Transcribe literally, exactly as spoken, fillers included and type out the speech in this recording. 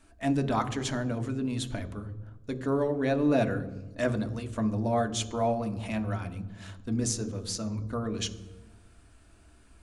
and the doctor turned over the newspaper. The girl read a letter, evidently from the large, sprawling handwriting, the missive of some girlish